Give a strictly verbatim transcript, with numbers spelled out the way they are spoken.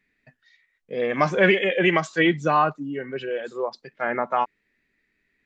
eh, mas- ri- rimasterizzati. Io invece dovevo aspettare Natale